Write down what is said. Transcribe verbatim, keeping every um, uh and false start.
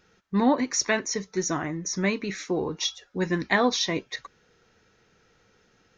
More expensive designs may be forged with an L-shaped